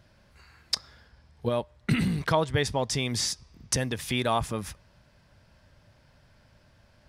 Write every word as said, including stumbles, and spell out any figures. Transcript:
Well, college baseball teams tend to feed off of